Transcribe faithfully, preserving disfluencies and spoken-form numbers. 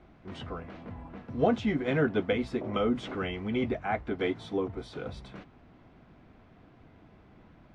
screen. Once you've entered the basic mode screen, we need to activate Slope Assist.